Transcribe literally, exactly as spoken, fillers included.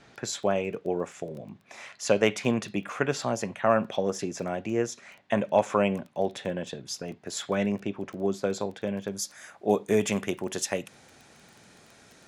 persuade, or reform. So they tend to be criticizing current policies and ideas and offering alternatives. They're persuading people towards those alternatives or urging people to take